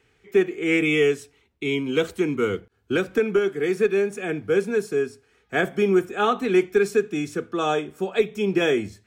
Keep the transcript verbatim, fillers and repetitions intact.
areas in Lichtenburg. Lichtenburg residents and businesses have been without electricity supply for eighteen days